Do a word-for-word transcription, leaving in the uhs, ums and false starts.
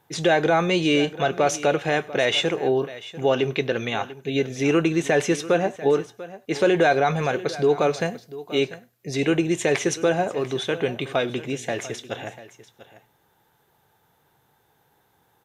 इस डायग्राम में ये हमारे पास कर्व है प्रेशर और वॉल्यूम के दरमियान। तो ये जीरो डिग्री सेल्सियस पर है और इस वाले डायग्राम में हमारे पास दो कर्व्स हैं, एक जीरो डिग्री सेल्सियस पर है और दूसरा पच्चीस डिग्री सेल्सियस पर है।